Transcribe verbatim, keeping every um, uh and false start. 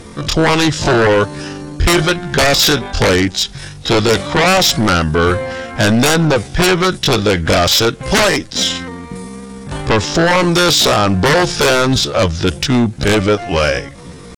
twenty-four pivot gusset plates to the cross member and then the pivot to the gusset plates. Perform this on both ends of the two pivot leg.